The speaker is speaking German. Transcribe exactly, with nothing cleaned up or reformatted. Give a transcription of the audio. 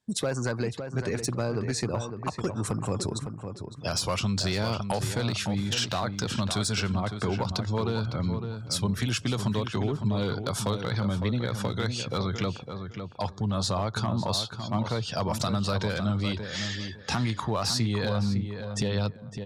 Zweitens dann vielleicht mit der F C Bayern ein bisschen auch abrücken von den Franzosen. Ja, es war schon sehr auffällig, wie stark der französische Markt beobachtet wurde. Ähm, es wurden viele Spieler von dort geholt, mal erfolgreich, mal weniger erfolgreich. Also ich glaube, auch Bouna Sarr kam aus Frankreich, aber auf der anderen Seite erinnern wie Tanguy Kouassi, ähm, der ja